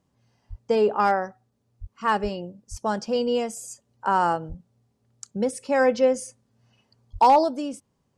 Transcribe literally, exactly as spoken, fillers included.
They are having spontaneous um, miscarriages. All of these